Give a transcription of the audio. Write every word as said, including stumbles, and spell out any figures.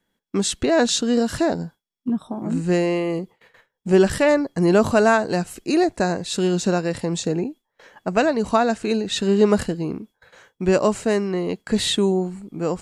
משפיע על שריר אחר. נכון. ו... ולכן אני לא יכולה להפעיל את השריר של הרחם שלי, אבל אני יכולה להפעיל שרירים אחרים, באופן קשוב, באופן